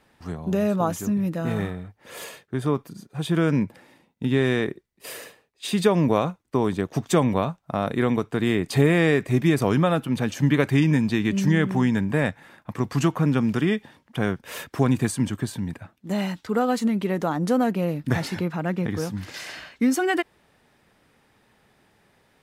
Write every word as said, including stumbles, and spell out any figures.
고요. 네, 맞습니다. 예. 그래서 사실은 이게 시정과 또 이제 국정과 아, 이런 것들이 제 대비해서 얼마나 좀 잘 준비가 돼 있는지 이게 중요해 음. 보이는데 앞으로 부족한 점들이 잘 보완이 됐으면 좋겠습니다. 네, 돌아가시는 길에도 안전하게 네. 가시길 바라겠고요. 알겠습니다. 윤석열 대